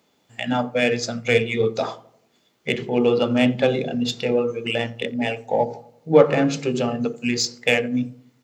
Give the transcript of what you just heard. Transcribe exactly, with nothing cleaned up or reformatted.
and comparison rarely होता. It follows a mentally unstable vigilante male cop who attempts to join the police academy